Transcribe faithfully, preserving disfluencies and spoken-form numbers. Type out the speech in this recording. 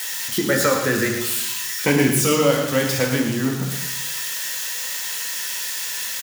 keep myself busy. And it's so uh, great having you.